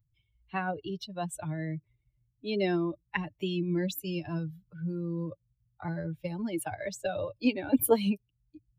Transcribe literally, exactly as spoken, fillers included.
how each of us are, you know, at the mercy of who our families are. So, you know, it's like